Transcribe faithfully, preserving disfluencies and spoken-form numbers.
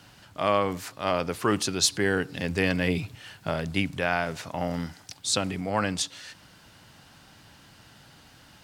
of uh, the fruits of the Spirit, and then a uh, deep dive on Sunday mornings.